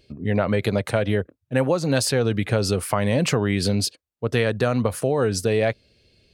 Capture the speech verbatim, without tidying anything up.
you're not making the cut here. And it wasn't necessarily because of financial reasons. What they had done before is they